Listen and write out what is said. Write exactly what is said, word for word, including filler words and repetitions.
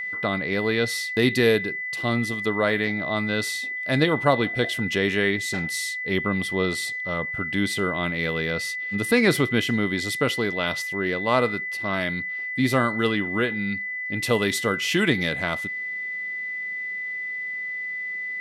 on Alias. They did tons of the writing on this, and they were probably picks from J J since Abrams was a producer on Alias. And the thing is with mission movies, especially the last three, a lot of the time, these aren't really written until they start shooting it half the